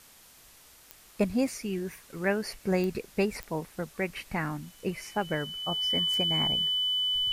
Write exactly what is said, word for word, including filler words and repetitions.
In his youth Rose played baseball for Bridgetown, a suburb of Cincinnati.